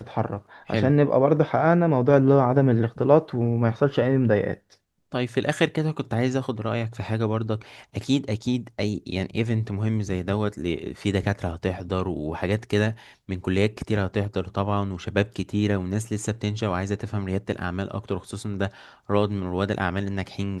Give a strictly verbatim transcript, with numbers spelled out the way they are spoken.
نتحرك حلو. عشان نبقى برضه حققنا موضوع اللي هو عدم الاختلاط وما يحصلش اي مضايقات. طيب في الاخر كده كنت عايز اخد رايك في حاجه برضك. اكيد اكيد اي يعني ايفنت مهم زي دوت ل- في دكاتره هتحضر وحاجات كده، من كليات كتيره هتحضر طبعا، وشباب كتيره وناس لسه بتنشأ وعايزه تفهم رياده الاعمال اكتر، خصوصا ده رواد من رواد الاعمال الناجحين